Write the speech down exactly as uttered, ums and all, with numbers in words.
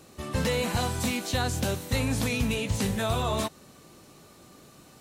They help teach us the things we need to know.